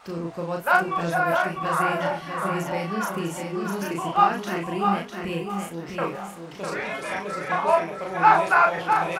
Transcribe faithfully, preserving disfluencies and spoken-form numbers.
To rukovodstvo proizvođačkih bazena za bezbednosti i sigurnosti plaća i brine pet slučajeva.